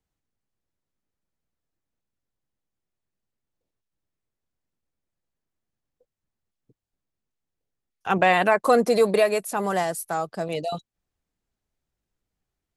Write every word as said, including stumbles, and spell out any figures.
Vabbè, racconti di ubriachezza molesta, ho capito.